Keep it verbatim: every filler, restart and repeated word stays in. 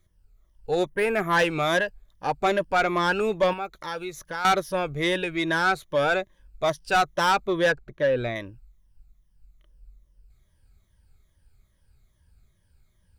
Oppenheimer अपन परमाणु बमक आविष्कार सँ भेल विनाश पर पश्चाताप व्यक्त कयलनि।